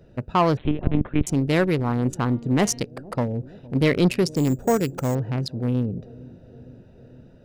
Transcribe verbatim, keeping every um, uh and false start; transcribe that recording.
The policy of increasing their reliance on domestic coal and their interest in imported coal has waned.